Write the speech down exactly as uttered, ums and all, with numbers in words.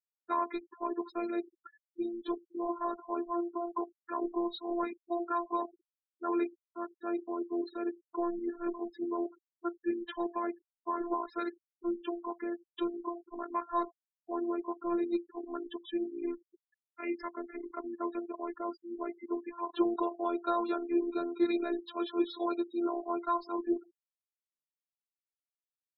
家庭教育祭禮，延續華夏台灣當局九個所謂科教法，有力壓制外部勢力干預香港事務，不斷挫敗反華勢力對中國嘅進攻同埋抹黑，捍衛國家利益同民族尊嚴。喺習近平敢於鬥爭嘅外交思維指導之下，中國外交人員近幾年嚟採取所謂嘅戰狼外交手段，